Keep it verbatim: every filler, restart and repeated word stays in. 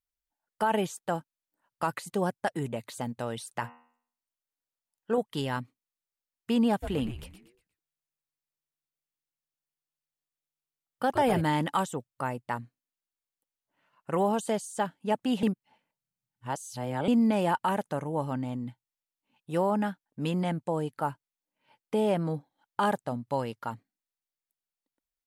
Karisto kaksituhattayhdeksäntoista. Lukija Pinja Flink. Katajamäen asukkaita. Ruohosessa ja Pihim Hässä ja Linne ja Arto Ruohonen. Joona Minnen poika. Teemu Arton poika.